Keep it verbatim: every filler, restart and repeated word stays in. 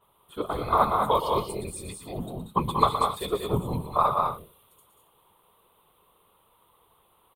für ein Nachforschungsinstitut und macht Telefonfahrer.